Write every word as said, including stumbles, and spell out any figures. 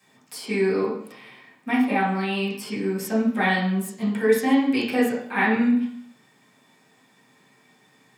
to my family, to some friends in person, because I'm